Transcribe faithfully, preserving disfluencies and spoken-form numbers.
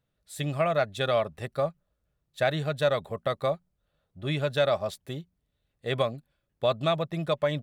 ସିଂହଳ ରାଜ୍ୟର ଅର୍ଦ୍ଧେକ, ଚାରି ହଜାର ଘୋଟକ, ଦୁଇ ହଜାର ହସ୍ତୀ ଏବଂ ପଦ୍ମାବତୀଙ୍କ ପାଇଁ